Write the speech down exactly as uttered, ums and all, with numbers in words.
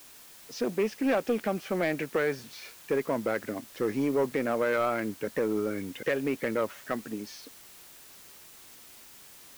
So basically, Atul comes from an enterprise telecom background. So he worked in Avaya and Tel and Telme kind of companies.